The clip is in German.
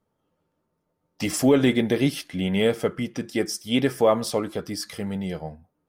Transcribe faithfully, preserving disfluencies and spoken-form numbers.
Die vorliegende Richtlinie verbietet jetzt jede Form solcher Diskriminierung.